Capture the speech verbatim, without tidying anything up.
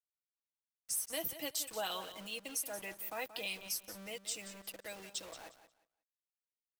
Smith pitched well and even started five games from mid-June to early July.